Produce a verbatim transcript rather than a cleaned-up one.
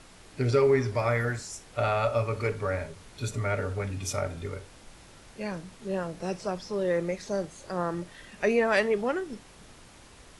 There's always buyers uh, of a good brand. Just a matter of when you decide to do it. Yeah, yeah, that's absolutely it makes sense. Um, uh, you know, and one of the